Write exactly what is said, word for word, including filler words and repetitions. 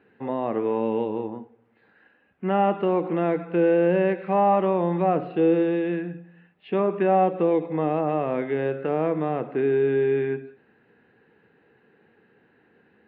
Marva Nátoknak te három váső, csapjátok meg temetőt.